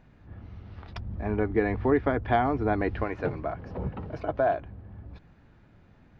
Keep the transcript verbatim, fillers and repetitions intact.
Ended up getting forty-five pounds, and that made twenty-seven bucks. That's not bad.